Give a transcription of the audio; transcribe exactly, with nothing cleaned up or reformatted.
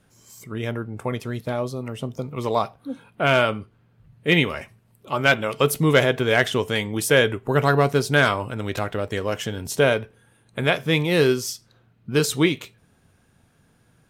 three hundred twenty-three thousand or something. It was a lot. Um, anyway, on that note, let's move ahead to the actual thing. We said we're going to talk about this now, and then we talked about the election instead. And that thing is this week.